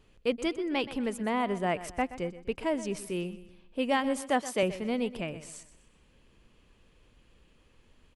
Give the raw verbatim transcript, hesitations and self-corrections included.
It didn't make him as mad as I expected, because, you see, he got his stuff safe in any case.